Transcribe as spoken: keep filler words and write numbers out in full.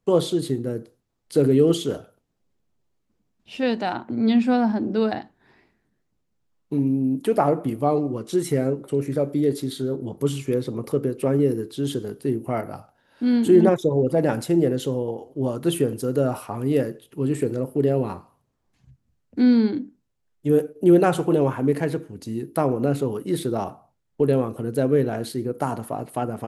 做事情的这个优势。是的，您说的很对。嗯，就打个比方，我之前从学校毕业，其实我不是学什么特别专业的知识的这一块儿的，所以嗯嗯那时候我在两千年的时候，我的选择的行业我就选择了互联网，嗯，因为因为那时候互联网还没开始普及，但我那时候我意识到互联网可能在未来是一个大的发发展方